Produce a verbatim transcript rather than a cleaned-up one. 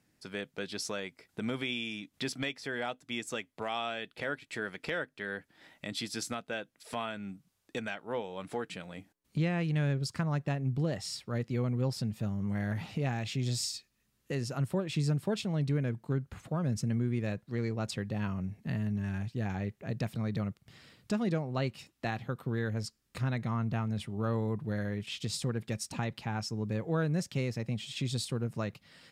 of it, but just like the movie just makes her out to be this like broad caricature of a character, and she's just not that fun in that role, unfortunately. Yeah, you know, it was kind of like that in Bliss, right? The Owen Wilson film, where yeah, she just is unfor- she's unfortunately doing a good performance in a movie that really lets her down. And uh, yeah, I, I definitely don't definitely don't like that her career has kind of gone down this road where she just sort of gets typecast a little bit, or in this case I think she's just sort of like